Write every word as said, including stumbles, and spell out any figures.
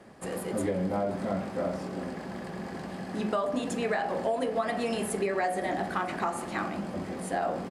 It's okay, not in Contra Costa. You both need to be, re only one of you needs to be a resident of Contra Costa County. Okay. So.